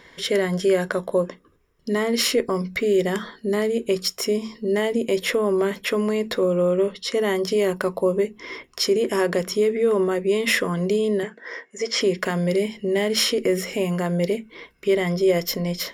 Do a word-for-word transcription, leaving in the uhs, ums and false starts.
ky'erangi ya kakobe narishi omupiira nari ekiti nari ekyoma ky'omwetorooro ky'erangi ya kakobe kiri ahagati y'ebyoma by'eshonda ina zikikamire narishi ezihengamire by'erangi ya kinekye.